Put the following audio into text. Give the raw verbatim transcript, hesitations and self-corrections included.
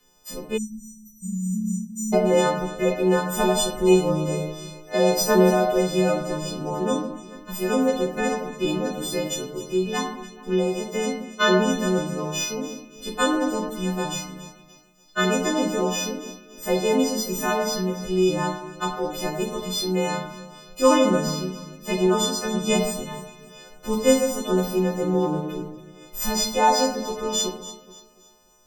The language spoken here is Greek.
Θα γέμιζε στη θάλασσα με πλοία από οποιαδήποτε σημαία, κι όλοι μαζί θα γινόσασταν γέφυρα. Ποτέ δεν θα τον αφήνατε μόνο του. Θα σκιάζατε το πρόσωπο